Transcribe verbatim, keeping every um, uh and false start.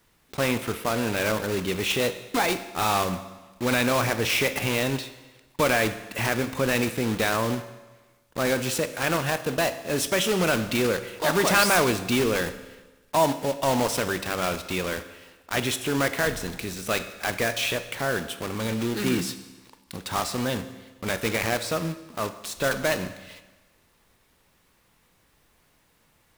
playing for fun and I don't really give a shit. Right. Um, when I know I have a shit hand, but I haven't put anything down, like I'll just say, I don't have to bet, especially when I'm dealer. Well, every time I was dealer, almost every time I was dealer, I just threw my cards in because it's like, I've got shit cards. What am I going to do with mm-hmm. these? I'll toss them in. When I think I have something, I'll start betting.